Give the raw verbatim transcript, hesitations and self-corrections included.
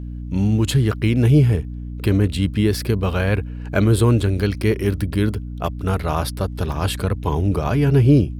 मुझे यकीन नहीं है कि मैं जी पी एस के बगैर अमेज़न जंगल के इर्द गिर्द अपना रास्ता तलाश कर पाऊंगा या नहीं।